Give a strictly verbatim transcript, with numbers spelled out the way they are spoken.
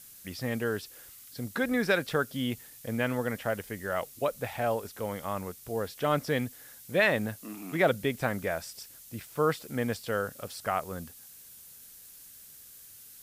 Bernie Sanders. Some good news out of Turkey, and then we're going to try to figure out what the hell is going on with Boris Johnson. Then we got a big-time guest, the First Minister of Scotland.